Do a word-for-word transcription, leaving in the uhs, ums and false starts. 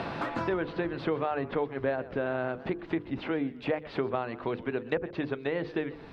There was Stephen Silvani talking about uh, pick fifty-three, Jack Silvani, of course. A bit of nepotism there, Stephen.